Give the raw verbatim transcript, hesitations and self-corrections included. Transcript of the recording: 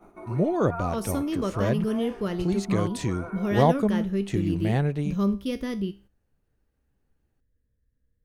More about Doctor Fred, please go to welcome to humanity